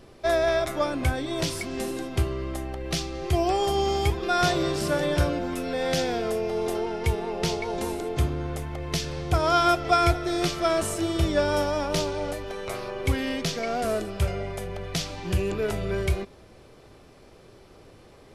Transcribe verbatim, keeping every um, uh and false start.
Bwana Yesu, mu maisha yangu leo, apate fasi ya kuikala milele.